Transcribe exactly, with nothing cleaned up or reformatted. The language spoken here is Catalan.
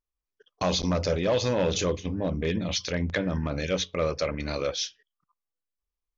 Els materials en els jocs normalment es trenquen en maneres predeterminades.